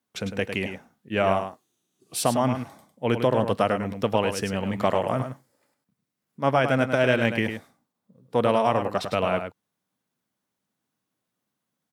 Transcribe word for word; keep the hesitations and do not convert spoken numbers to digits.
sen teki. Ja saman oli Toronto tarjonnut, mutta valitsi mieluummin Carolina. Mä väitän, että edelleenkin todella arvokas pelaaja.